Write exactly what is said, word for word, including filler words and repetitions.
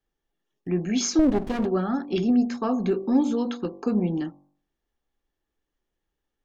Le buisson de Perdouin est limitrophe de onze autres communes.